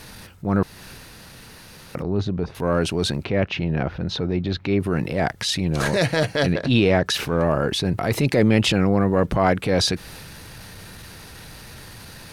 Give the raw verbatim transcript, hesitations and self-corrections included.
One of Elizabeth Ferrars wasn't catchy enough, and so they just gave her an X, you know, an E X Ferrars. And I think I mentioned on one of our podcasts that